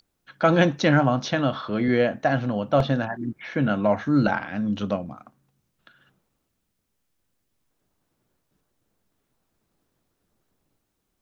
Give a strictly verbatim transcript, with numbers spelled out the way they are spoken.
刚跟健身房签了合约，但是呢，我到现在还没去呢，老是懒，你知道吗？